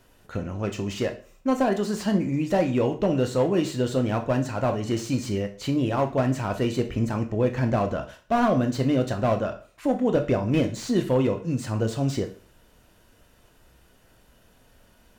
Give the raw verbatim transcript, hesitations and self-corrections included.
可能会出现。那再来就是趁鱼在游动的时候，喂食的时候，你要观察到的一些细节，请你也要观察这一些平常不会看到的，包含我们前面有讲到的腹部的表面是否有异常的充血，